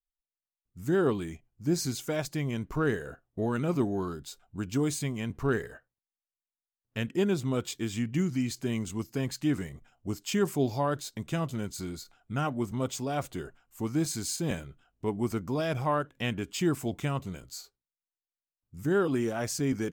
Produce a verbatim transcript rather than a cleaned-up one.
Verily, this is fasting and prayer, or in other words, rejoicing in prayer. And inasmuch as you do these things with thanksgiving, with cheerful hearts and countenances, not with much laughter, for this is sin, but with a glad heart and a cheerful countenance. Verily I say that